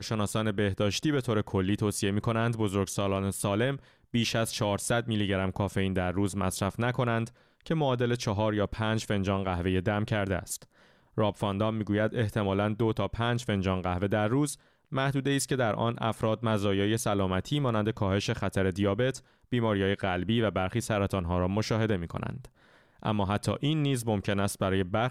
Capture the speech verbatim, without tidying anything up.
کارشناسان بهداشتی به طور کلی توصیه می‌کنند بزرگسالان سالم بیش از چهارصد میلی گرم کافئین در روز مصرف نکنند که معادل چهار یا پنج فنجان قهوه دم کرده است. راب فاندام میگوید احتمالاً دو تا پنج فنجان قهوه در روز محدوده است که در آن افراد مزایای سلامتی مانند کاهش خطر دیابت، بیماری‌های قلبی و برخی سرطان‌ها را مشاهده می‌کنند. اما حتی این نیز ممکن است برای برخی